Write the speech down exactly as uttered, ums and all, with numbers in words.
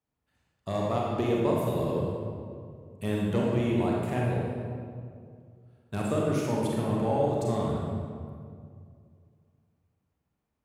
About be a buffalo and don't be like cattle. Now thunderstorms come up all the time.